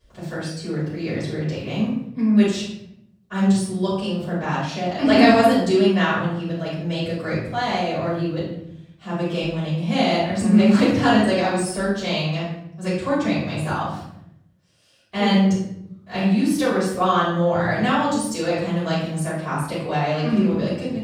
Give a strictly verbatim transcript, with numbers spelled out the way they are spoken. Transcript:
the first two or three years we were dating, mm-hmm. which I'm just looking for bad shit. Like I wasn't doing that when he would like make a great play or he would have a game winning hit or something mm-hmm. like that. It's like I was searching, I was like torturing myself. And I used to respond more. Now I'll just do it kind of like in a sarcastic way. Like mm-hmm. people will be like, good